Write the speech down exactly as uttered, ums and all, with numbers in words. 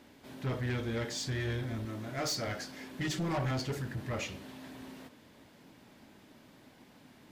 W, the X C, and then the S X, each one of them has different compression.